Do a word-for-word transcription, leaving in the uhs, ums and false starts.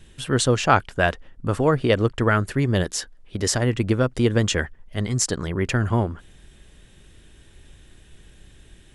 were so shocked that, before he had looked around three minutes, he decided to give up the adventure and instantly return home.